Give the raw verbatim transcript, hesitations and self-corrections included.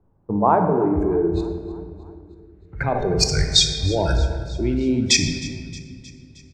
So my belief is a couple of things. One, we need to